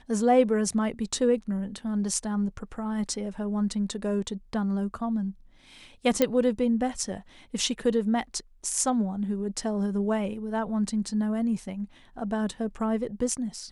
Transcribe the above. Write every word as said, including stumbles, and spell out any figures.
as labourers might be too ignorant to understand the propriety of her wanting to go to Dunlow Common. Yet it would have been better if she could have met someone who would tell her the way without wanting to know anything about her private business.